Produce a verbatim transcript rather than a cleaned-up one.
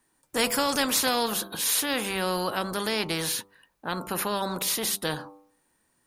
They called themselves Sergio and the Ladies and performed Sister.